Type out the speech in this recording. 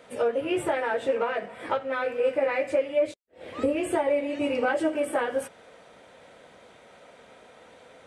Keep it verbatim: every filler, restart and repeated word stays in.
और ढेर सारा आशीर्वाद अपना लेकर आए। चलिए ढेर सारे रीति रिवाजों के साथ